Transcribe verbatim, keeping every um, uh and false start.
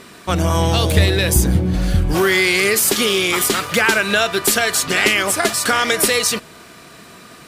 Okay, listen. Redskins got another touchdown. Commentation.